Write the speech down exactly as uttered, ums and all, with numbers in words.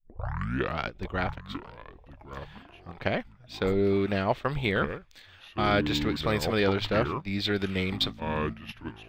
uh, the graphics. Okay, so now from here, uh, just to explain some of the other stuff, these are the names of